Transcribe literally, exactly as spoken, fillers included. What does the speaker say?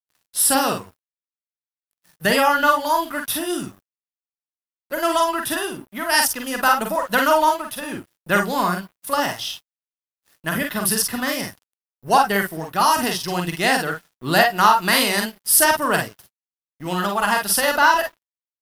So, they are no longer two. They're no longer two. You're asking me about divorce. They're no longer two. They're one flesh. Now here comes his command. What therefore God has joined together, let not man separate. You want to know what I have to say about it?